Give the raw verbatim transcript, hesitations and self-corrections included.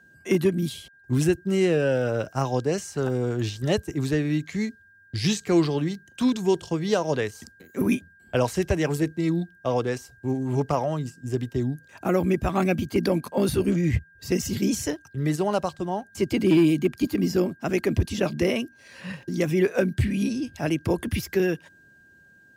et demi. Vous êtes née euh, à Rodez, euh, Ginette, et vous avez vécu jusqu'à aujourd'hui toute votre vie à Rodez. Oui. Alors, c'est-à-dire, vous êtes née où à Rodez ? vos, vos parents, ils, ils habitaient où ? Alors, mes parents habitaient donc onze rue Saint-Cyrus. Une maison, un appartement ? C'était des, des petites maisons avec un petit jardin. Il y avait un puits à l'époque, puisque